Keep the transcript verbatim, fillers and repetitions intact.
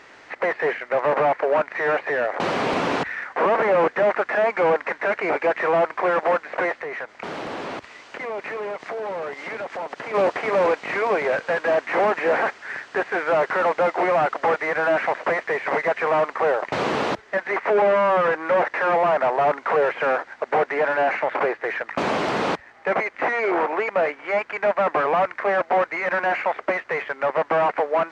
Space Station, November Alpha one, Sierra Sierra. Romeo, Delta Tango in Kentucky, we got you loud and clear aboard the Space Station. Kilo Juliet four, uniform Kilo Kilo in Juliet, and uh, Georgia. This is uh, Colonel Doug Wheelock aboard the International Space Station. We got you loud and clear. N Z four R in North Carolina, loud and clear, sir, aboard the International Space Station. W two, Lima, Yankee November, loud and clear aboard the International Space Station, November Alpha one.